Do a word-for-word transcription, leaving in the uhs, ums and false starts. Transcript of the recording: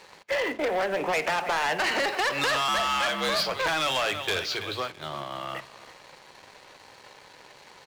It wasn't quite that bad. No, it was kind of like this. It was like, uh...